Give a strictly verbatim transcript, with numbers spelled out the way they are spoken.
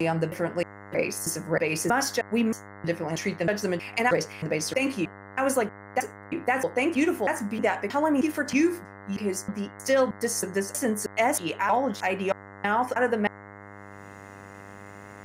on the differently basis of race. Must we must differently treat them, judge them, and race the basis. Thank you. I was like, that's that's thank beautiful. That's be that. But telling me for you because the still this this sense of ideology ideology out of the